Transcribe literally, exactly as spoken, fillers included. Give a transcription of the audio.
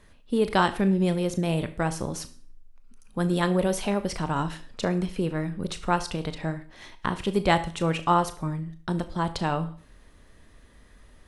he had got from Amelia's maid at Brussels. When the young widow's hair was cut off, during the fever which prostrated her after the death of George Osborne on the plateau,